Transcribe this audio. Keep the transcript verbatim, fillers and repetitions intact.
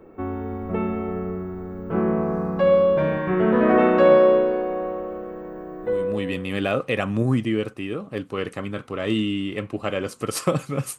Muy, muy bien nivelado. Era muy divertido el poder caminar por ahí, empujar a las personas.